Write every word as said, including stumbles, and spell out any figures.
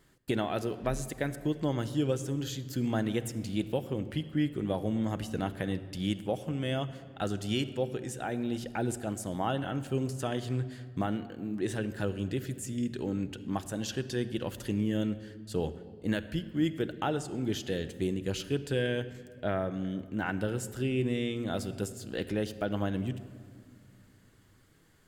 Genau, also was ist ganz kurz nochmal hier, was ist der Unterschied zu meiner jetzigen Diätwoche und Peak Week und warum habe ich danach keine Diätwochen mehr? Also Diätwoche ist eigentlich alles ganz normal in Anführungszeichen. Man ist halt im Kaloriendefizit und macht seine Schritte, geht oft trainieren. So, in der Peak Week wird alles umgestellt, weniger Schritte, ähm, ein anderes Training, also das erkläre ich bald nochmal in einem YouTube